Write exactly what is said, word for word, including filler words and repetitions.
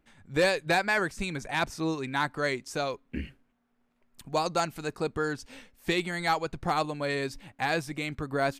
That, that Mavericks team is absolutely not great. So, well done for the Clippers, figuring out what the problem is as the game progressed.